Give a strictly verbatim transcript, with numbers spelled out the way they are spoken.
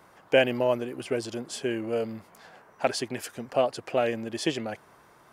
bearing in mind that it was residents who um, had a significant part to play in the decision making.